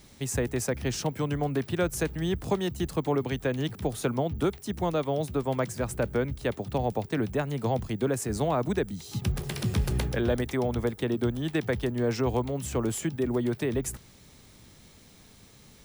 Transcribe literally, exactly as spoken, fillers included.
Harris a été sacré champion du monde des pilotes cette nuit. Premier titre pour le Britannique pour seulement deux petits points d'avance devant Max Verstappen qui a pourtant remporté le dernier Grand Prix de la saison à Abu Dhabi. La météo en Nouvelle-Calédonie, des paquets nuageux remontent sur le sud des Loyautés et l'extrême.